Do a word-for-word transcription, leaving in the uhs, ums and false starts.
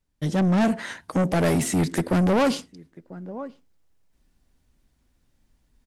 a llamar como para decirte cuándo voy.